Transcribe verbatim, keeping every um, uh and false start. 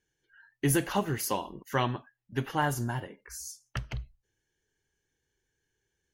is a cover song from The Plasmatics.